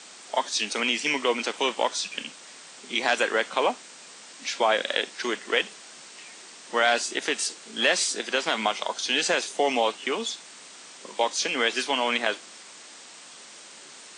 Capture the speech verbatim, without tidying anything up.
oxygen. So when these hemoglobins are full of oxygen, it has that red color, which is why I drew it red. Whereas if it's less, if it doesn't have much oxygen, this has four molecules of oxygen, whereas this one only has